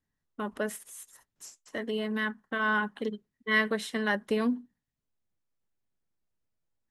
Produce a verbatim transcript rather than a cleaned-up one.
वापस। चलिए मैं आपका आपके लिए नया क्वेश्चन लाती हूँ।